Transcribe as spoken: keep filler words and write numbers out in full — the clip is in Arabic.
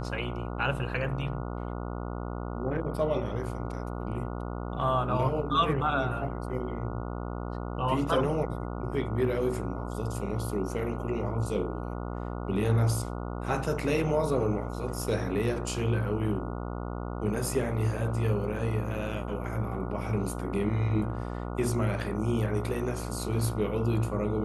صعيدي، عارف الحاجات دي؟ ايوه طبعا عارفها، انت هتقول لي. اه لو اللي هو هختار والله عندك بقى، حق فعلا. لو في هختار تنوع ثقافي كبير قوي في المحافظات في مصر، وفعلا كل محافظة و- وليها ناس. حتى تلاقي معظم المحافظات الساحلية تشيل قوي و... وناس يعني هادية ورايقة، وقاعد على البحر مستجم يسمع أغانيه. يعني تلاقي ناس في السويس بيقعدوا يتفرجوا